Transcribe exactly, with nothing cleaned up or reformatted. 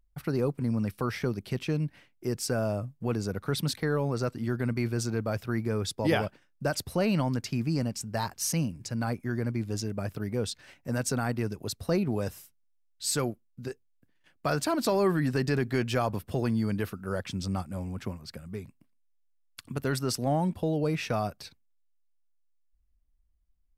after the opening, when they first show the kitchen, it's, uh, what is it, A Christmas Carol? Is that that you're going to be visited by three ghosts, blah, yeah. blah, blah. That's playing on the T V, and it's that scene. Tonight, you're going to be visited by three ghosts. And that's an idea that was played with. So the, by the time it's all over, they did a good job of pulling you in different directions and not knowing which one it was going to be. But there's this long pull away shot